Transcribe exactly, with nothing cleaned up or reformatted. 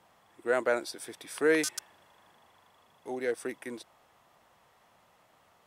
Ground balance at fifty-three. Audio Friedkins